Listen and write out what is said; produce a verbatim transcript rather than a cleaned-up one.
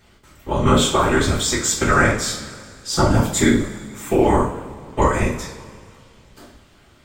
While most spiders have six spinnerets, some have two, four, or eight.